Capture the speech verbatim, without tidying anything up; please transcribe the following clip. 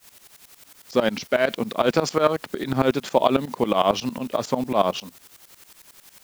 Sein Spät- und Alterswerk beinhaltet vor allem Collagen und Assemblagen.